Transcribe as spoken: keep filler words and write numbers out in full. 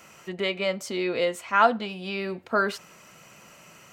to dig into is how do you personally